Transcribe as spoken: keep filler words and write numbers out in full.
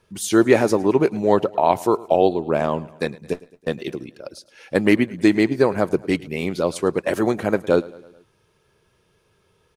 Serbia has a little bit more to offer all around than, than than Italy does. And maybe they maybe they don't have the big names elsewhere, but everyone kind of does